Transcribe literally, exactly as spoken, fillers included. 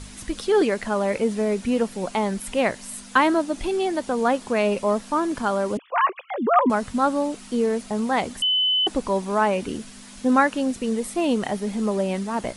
This peculiar color is very beautiful and scarce. I am of opinion that the light gray or fawn color with marked muzzle, ears, and legs is a typical variety, the markings being the same as the Himalayan rabbit.